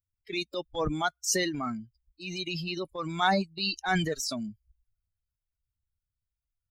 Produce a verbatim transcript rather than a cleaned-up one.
escrito por Matt Selman y dirigido por Mike B. Anderson.